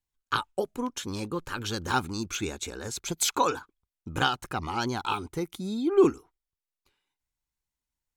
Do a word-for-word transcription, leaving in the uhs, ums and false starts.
a oprócz niego także dawni przyjaciele z przedszkola. Brat Kamania, Antek i Lulu.